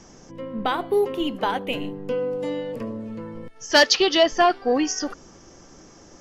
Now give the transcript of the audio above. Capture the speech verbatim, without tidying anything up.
बापू की बातें। सच के जैसा कोई सुख